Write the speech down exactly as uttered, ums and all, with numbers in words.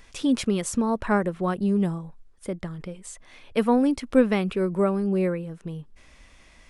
"Teach me a small part of what you know," said Dantes, "if only to prevent your growing weary of me."